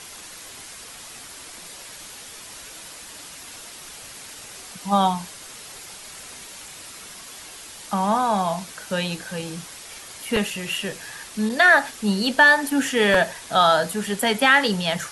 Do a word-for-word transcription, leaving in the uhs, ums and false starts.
哦。哦，可以可以，确实是。嗯，那你一般就是呃，就是在家里面。